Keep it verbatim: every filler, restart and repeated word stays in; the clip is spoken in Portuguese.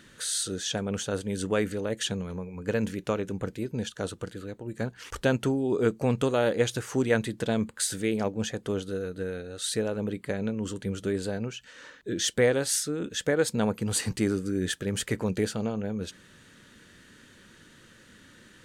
que se chama nos Estados Unidos wave election, é uma, uma grande vitória de um partido, neste caso o Partido Republicano. Portanto, com toda esta fúria anti-Trump que se vê em alguns setores da, da sociedade americana nos últimos dois anos, espera-se, espera-se, não aqui no sentido de esperemos que aconteça ou não, não é? Mas